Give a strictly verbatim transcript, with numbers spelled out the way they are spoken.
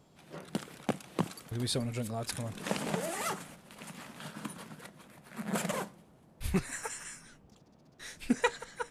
Give me something to drink, lads. Come on.